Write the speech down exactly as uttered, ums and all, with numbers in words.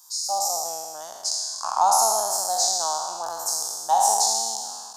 so, so very much. I also wanted to let you know if you wanted to message me